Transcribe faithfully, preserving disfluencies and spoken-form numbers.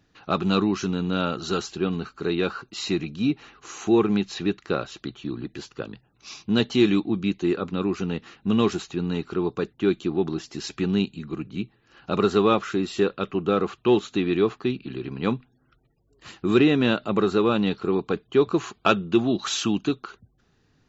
Обнаружены на заостренных краях серьги в форме цветка с пятью лепестками. На теле убитой обнаружены множественные кровоподтеки в области спины и груди, образовавшиеся от ударов толстой веревкой или ремнем. Время образования кровоподтеков от двух суток